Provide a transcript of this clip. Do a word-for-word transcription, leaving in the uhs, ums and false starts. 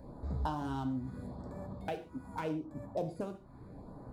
um, I I am so